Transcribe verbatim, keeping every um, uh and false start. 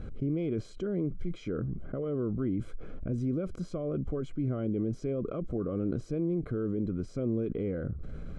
He made a stirring picture, however brief, as he left the solid porch behind him and sailed upward on an ascending curve into the sunlit air.